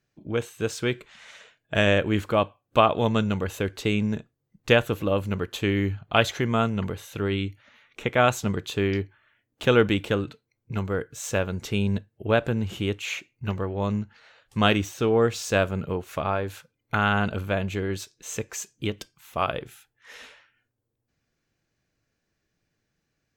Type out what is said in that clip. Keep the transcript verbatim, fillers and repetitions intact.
with this week. Uh, we've got Batwoman number thirteen, Death of Love number two, Ice Cream Man number three, Kick-Ass number two, Killer Be Killed number seventeen, Weapon H number one, Mighty Thor seven oh five, and Avengers six eighty-five.